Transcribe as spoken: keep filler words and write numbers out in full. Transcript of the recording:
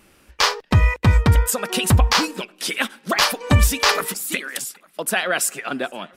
It's on the case, but we don't care. Rap for Uzi, ever for serious. I'll take a rescue on that one.